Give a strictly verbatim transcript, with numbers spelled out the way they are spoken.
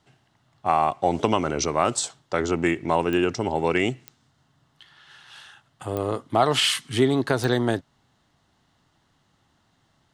a on to má manažovať, takže by mal vedieť, o čom hovorí. Uh, Maroš Žilinka zrejme